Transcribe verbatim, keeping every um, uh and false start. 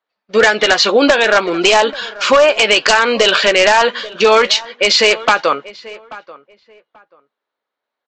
Durante la Segunda Guerra Mundial fue edecán del general George S. Patton.